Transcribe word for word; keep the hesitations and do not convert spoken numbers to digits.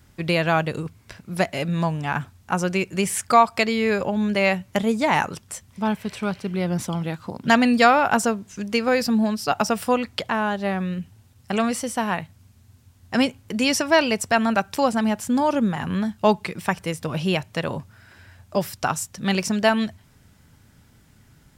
det rörde upp många. Alltså det, det skakade ju om det rejält. Varför tror du att det blev en sån reaktion? Nej men jag, alltså det var ju som hon sa, alltså folk är, um, eller om vi säger så här. I mean, det är ju så väldigt spännande att tvåsamhetsnormen och faktiskt då hetero oftast, men liksom den